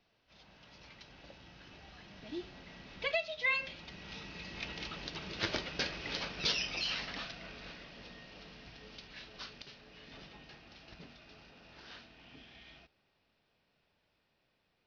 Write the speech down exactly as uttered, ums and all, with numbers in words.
Ready? Go get your drink.